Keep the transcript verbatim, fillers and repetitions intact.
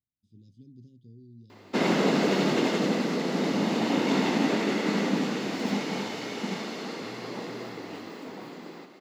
في الافلام بتاعته هو يعني